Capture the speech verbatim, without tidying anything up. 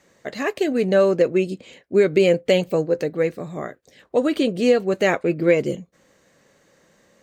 How can we know that we, we're being thankful with a grateful heart? Well, we can give without regretting.